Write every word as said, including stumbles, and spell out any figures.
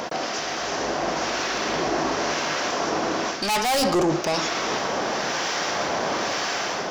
navai группа